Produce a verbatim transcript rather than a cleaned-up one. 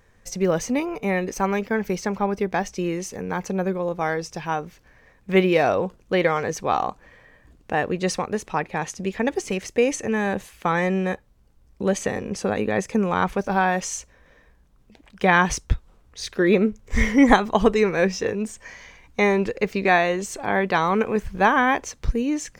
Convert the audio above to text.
to be listening and sound like you're on a FaceTime call with your besties. And that's another goal of ours, to have video later on as well. But we just want this podcast to be kind of a safe space and a fun listen so that you guys can laugh with us, gasp, scream, have all the emotions. And if you guys are down with that, please